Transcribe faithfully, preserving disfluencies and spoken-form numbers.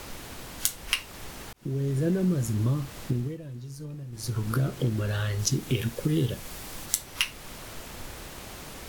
weza n'amazima ngo erangi zoona niziruga omu rangi erikwera